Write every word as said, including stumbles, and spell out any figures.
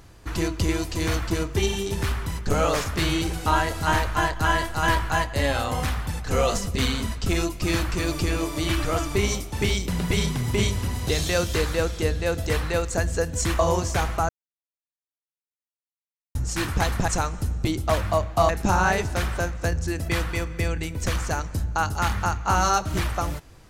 Q Q Q Q B Girls B I I I I I I L Girls B Q Q Q Q B Girls B B B B 点六点六点六点六产生吃哦上八是拍拍长 B O O O 拍分分分子谬谬谬零乘上啊啊啊啊平方。